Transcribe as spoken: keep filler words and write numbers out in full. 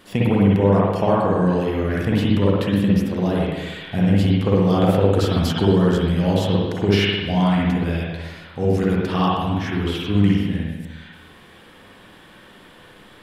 I think when you brought up Parker earlier, I think he brought two things to light. I think he put a lot of focus on scores, and he also pushed wine to that over-the-top, unctuous, fruity thing.